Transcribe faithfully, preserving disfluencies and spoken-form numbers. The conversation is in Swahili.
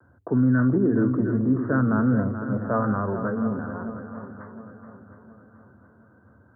kumi na mbili ukizidisha na nne ni sawa na arobaini na nne.